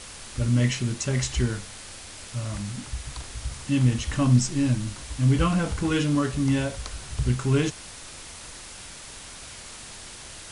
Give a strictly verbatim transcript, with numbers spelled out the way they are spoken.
Got to make sure the texture um, image comes in. And we don't have collision working yet. The collision